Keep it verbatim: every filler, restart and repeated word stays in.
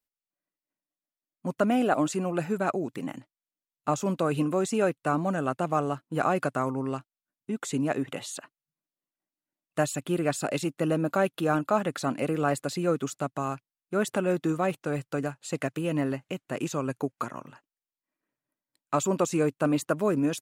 Mutta meillä on sinulle hyvä uutinen. Asuntoihin voi sijoittaa monella tavalla ja aikataululla, yksin ja yhdessä. Tässä kirjassa esittelemme kaikkiaan kahdeksan erilaista sijoitustapaa, joista löytyy vaihtoehtoja sekä pienelle että isolle kukkarolle. Asuntosijoittamista voi myös